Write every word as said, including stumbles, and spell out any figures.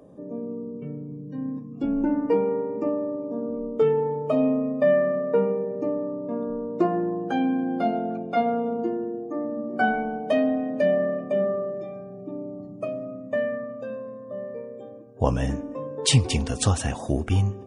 我们静静地坐在湖边，